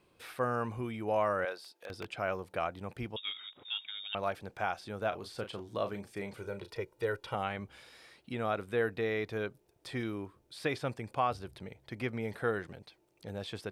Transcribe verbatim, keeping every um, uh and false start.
affirm who you are as as a child of God. You know, people in my life in the past, you know, that was such a loving thing for them to take their time, you know, out of their day to to say something positive to me, to give me encouragement. And that's just a